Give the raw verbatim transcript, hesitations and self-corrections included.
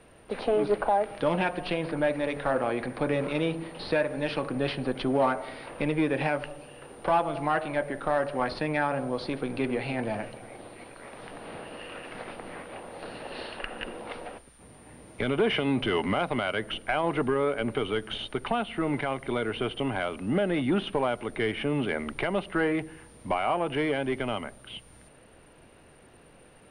To change the card? Don't have to change the magnetic card at all. You can put in any set of initial conditions that you want. Any of you that have problems marking up your cards, well, I sing out and we'll see if we can give you a hand at it. In addition to mathematics, algebra, and physics, the classroom calculator system has many useful applications in chemistry, biology, and economics.